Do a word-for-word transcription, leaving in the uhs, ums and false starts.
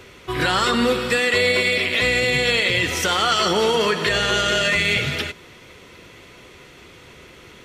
राम करे ऐसा हो जाए।